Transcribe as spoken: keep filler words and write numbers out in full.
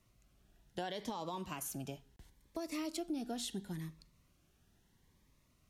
داره تاوان پس میده. با تعجب نگاش میکنم.